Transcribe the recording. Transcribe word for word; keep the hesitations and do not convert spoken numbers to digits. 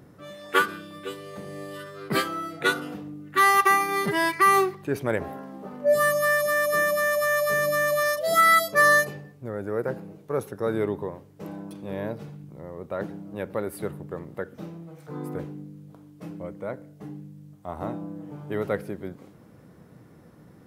Теперь смотри. Давай, делай так. Просто клади руку. Нет. Вот так. Нет, палец сверху прям так. Стой. Вот так. Ага. И вот так теперь.